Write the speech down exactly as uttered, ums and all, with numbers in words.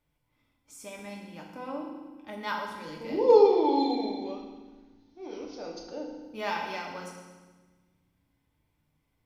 Salmon yucco, and that was really good. Ooh, mm, that sounds good. Yeah, yeah, it was.